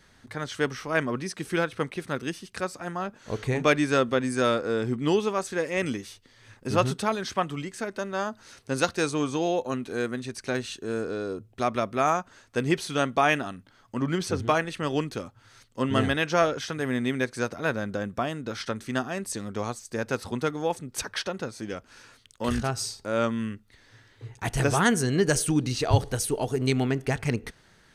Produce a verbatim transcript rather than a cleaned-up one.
kann das schwer beschreiben, aber dieses Gefühl hatte ich beim Kiffen halt richtig krass einmal. Okay. Und bei dieser, bei dieser äh, Hypnose war es wieder ähnlich. Es mhm. war total entspannt, du liegst halt dann da, dann sagt er so, so, und äh, wenn ich jetzt gleich äh, bla bla bla, dann hebst du dein Bein an und du nimmst mhm. das Bein nicht mehr runter. Und mein ja. Manager stand irgendwie daneben, der hat gesagt, Alter, dein, dein Bein, das stand wie eine Eins, Junge. Du hast, der hat das runtergeworfen, zack, stand das wieder. Und, krass. Ähm, Alter, das, Wahnsinn, ne, dass du dich auch, dass du auch in dem Moment gar keine